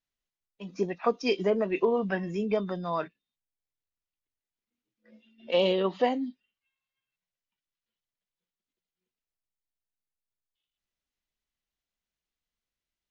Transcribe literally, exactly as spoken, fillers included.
انت بتحطي زي ما بيقولوا بنزين جنب النار. آه وفعلا.